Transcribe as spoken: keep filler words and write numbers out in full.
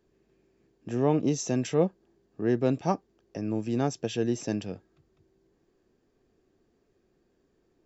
Jurong East Central Raeburn Park and Novena Specialist Centre